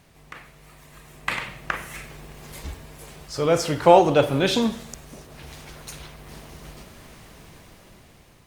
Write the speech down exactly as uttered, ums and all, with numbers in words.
So let's recall the definition.